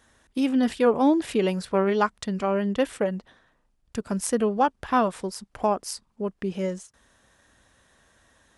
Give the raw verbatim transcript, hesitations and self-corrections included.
even if your own feelings were reluctant or indifferent, to consider what powerful supports would be his.